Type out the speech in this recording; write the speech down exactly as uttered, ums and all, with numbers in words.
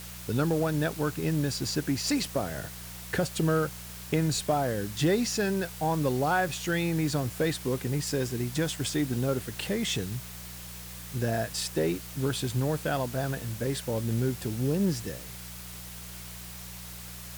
the number one network in Mississippi, C Spire, customer inspired. Jason on the live stream, he's on Facebook, and he says that he just received a notification that State versus North Alabama in baseball have been moved to Wednesday.